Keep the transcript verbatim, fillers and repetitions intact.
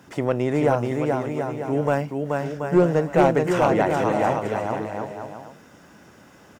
พิมพ์วันนี้หรือยังนี้หรือยังรู้ไหมรู้ไหมเรื่องนั้นกลายเป็นข่าวใหญ่ข่าวใหญ่ไปแล้ว